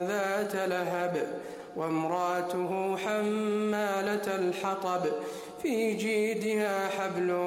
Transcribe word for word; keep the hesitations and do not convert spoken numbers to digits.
ذات لهب وامرأته حمالة الحطب في جيدها حبل